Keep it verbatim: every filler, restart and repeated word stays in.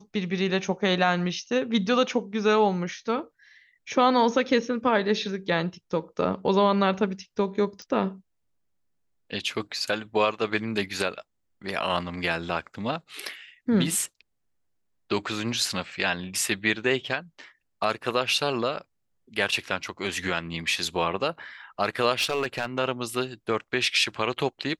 birbiriyle çok eğlenmişti. Video da çok güzel olmuştu. Şu an olsa kesin paylaşırdık yani TikTok'ta. O zamanlar tabii TikTok yoktu da. E çok güzel. Bu arada benim de güzel bir anım geldi aklıma. Hı. Biz dokuzuncu sınıf yani lise birdeyken arkadaşlarla gerçekten çok özgüvenliymişiz bu arada. Arkadaşlarla kendi aramızda dört beş kişi para toplayıp